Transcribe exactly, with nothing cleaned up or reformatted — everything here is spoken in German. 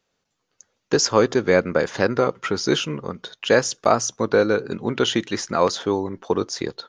Bis heute werden bei Fender Precision- und Jazzbass-Modelle in unterschiedlichsten Ausführungen produziert.